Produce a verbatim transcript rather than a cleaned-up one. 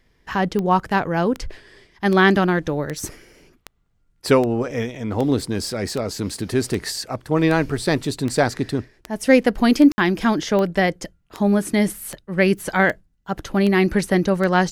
had to walk that route and land on our doors. So, and homelessness, I saw some statistics, up twenty-nine percent just in Saskatoon. That's right. The point in time count showed that homelessness rates are up twenty-nine percent over last